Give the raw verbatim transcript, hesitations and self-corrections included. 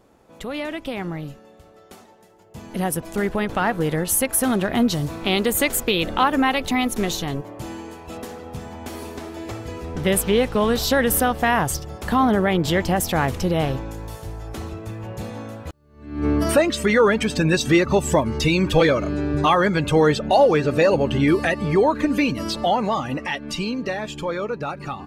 Toyota Camry. It has a three point five liter six-cylinder engine and a six-speed automatic transmission. This vehicle is sure to sell fast. Call and arrange your test drive today. Thanks for your interest in this vehicle from Team Toyota. Our inventory is always available to you at your convenience online at team dash toyota dot com.